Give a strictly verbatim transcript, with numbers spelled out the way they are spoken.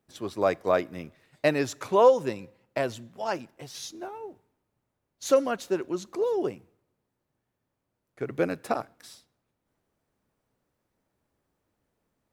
This was like lightning. And his clothing as white as snow. So much that it was glowing. Could have been a tux.